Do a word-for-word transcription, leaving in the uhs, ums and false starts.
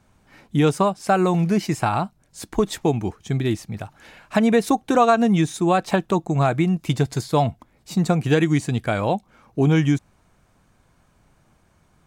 이어서 살롱드 시사, 스포츠본부 준비되어 있습니다. 한 입에 쏙 들어가는 뉴스와 찰떡궁합인 디저트송 신청 기다리고 있으니까요. 오늘 뉴스